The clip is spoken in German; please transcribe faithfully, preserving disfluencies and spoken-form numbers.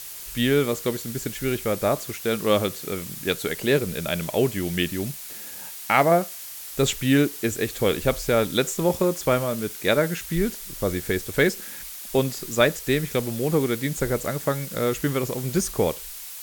Spiel, was, glaube ich, so ein bisschen schwierig war darzustellen oder halt äh, ja, zu erklären in einem Audiomedium. Aber das Spiel ist echt toll. Ich habe es ja letzte Woche zweimal mit Gerda gespielt, quasi Face-to-Face. Und seitdem, ich glaube Montag oder Dienstag hat es angefangen, äh, spielen wir das auf dem Discord.